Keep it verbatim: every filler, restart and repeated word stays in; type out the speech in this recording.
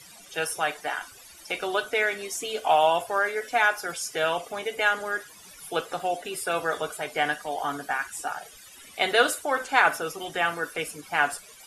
just like that. Take a look there and you see all four of your tabs are still pointed downward. Flip the whole piece over, it looks identical on the back side. And those four tabs, those little downward facing tabs,